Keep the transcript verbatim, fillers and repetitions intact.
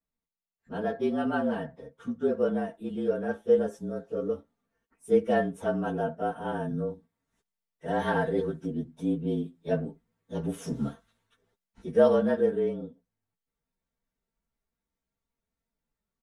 malapeng a mangata thuto e bona e le yona fela senotlolo se ka ntshang malapa ano ka hare ho tebetebe ya bofuma. Ke ka hona re reng